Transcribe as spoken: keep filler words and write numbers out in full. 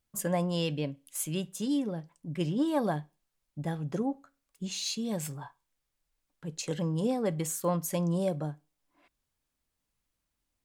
солнце на небе светило, грело, да вдруг исчезло. Почернело без солнца небо.